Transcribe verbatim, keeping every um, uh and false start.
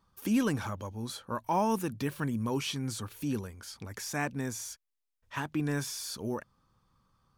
Feeling hububbles are all the different emotions or feelings like sadness, happiness, or